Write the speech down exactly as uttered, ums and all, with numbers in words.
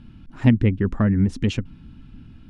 I beg your pardon, Miss Bishop.